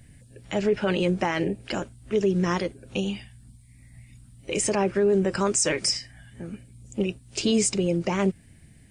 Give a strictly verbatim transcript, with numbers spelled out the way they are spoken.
Everypony and Ben got really mad at me. They said I ruined the concert. They teased me and banned me.